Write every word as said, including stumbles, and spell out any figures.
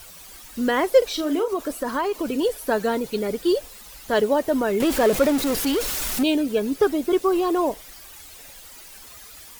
Magic షోలో ఒక సహాయకుడిని సగానికి నరికి, తరువాత మళ్ళీ కలపడం చూసి నేను ఎంత బెదిరిపోయానో.